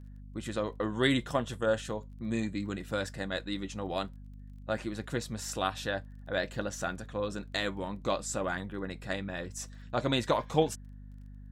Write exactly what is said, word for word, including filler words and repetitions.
which was a, a really controversial movie when it first came out, the original one. Like, it was a Christmas slasher about a killer Santa Claus, and everyone got so angry when it came out. Like, I mean, it's got a cult